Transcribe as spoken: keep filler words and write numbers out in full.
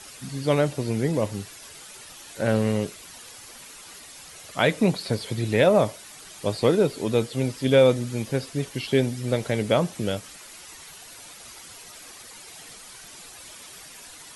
Die sollen einfach so ein Ding machen. Ähm, Eignungstest für die Lehrer. Was soll das? Oder zumindest die Lehrer, die den Test nicht bestehen, sind dann keine Beamten mehr.